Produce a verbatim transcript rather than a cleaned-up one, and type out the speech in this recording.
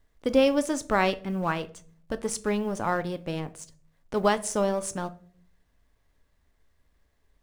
The day was as bright and white, but the spring was already advanced. The wet soil smelt